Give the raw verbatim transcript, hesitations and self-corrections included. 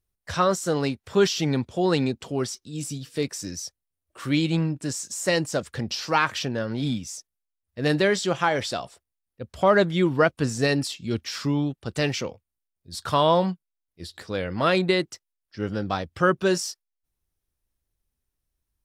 constantly pushing and pulling you towards easy fixes, creating this sense of contraction and ease. And then there's your higher self. The part of you represents your true potential. It's calm, it's clear-minded, driven by purpose.